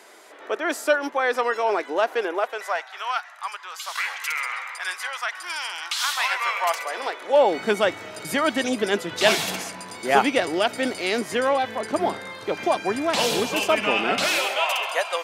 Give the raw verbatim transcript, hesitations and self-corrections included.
But there's certain players that were going like Leffen, and Leffen's like, you know what, I'm gonna do a subtle. And then Zero's like, hmm, I might enter Frostbite. And I'm like, whoa, because like Zero didn't even enter Genesis. Yeah. So if you get Leffen and Zero at front, come on. Yo, Pluck, where you at? Where's your sub goal, man? Get those